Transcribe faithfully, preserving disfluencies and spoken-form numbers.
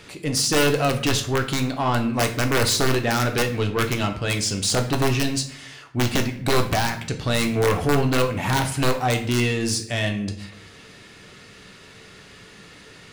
Instead of just working on, like, remember I slowed it down a bit and was working on playing some subdivisions, we could go back to playing more whole note and half note ideas and